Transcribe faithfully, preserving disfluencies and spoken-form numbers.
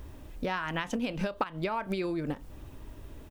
อย่านะฉันเห็นเธอปั่นยอดวิวอยู่นะ